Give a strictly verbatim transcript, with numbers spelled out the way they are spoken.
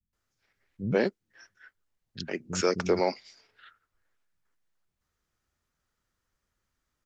Oui, Exactement. exactement.